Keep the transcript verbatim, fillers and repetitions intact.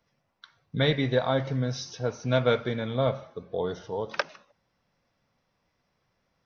Maybe the alchemist has never been in love, the boy thought.